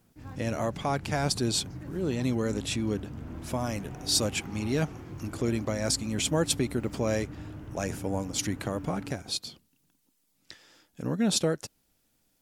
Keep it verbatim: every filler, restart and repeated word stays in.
And our podcast is really anywhere that you would find such media, including by asking your smart speaker to play Life Along the Streetcar podcast. And we're going to start